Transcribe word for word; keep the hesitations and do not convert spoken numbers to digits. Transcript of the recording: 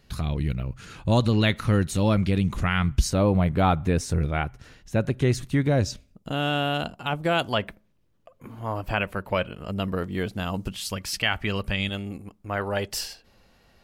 how, you know, oh, the leg hurts, oh, I'm getting cramps, oh my God, this or that. Is that the case with you guys? Uh, I've got like, well, I've had it for quite a number of years now, but just like scapular pain in my right